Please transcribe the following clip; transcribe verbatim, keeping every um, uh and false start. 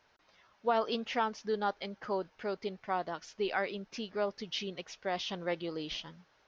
While introns do not encode protein products, they are integral to gene expression regulation.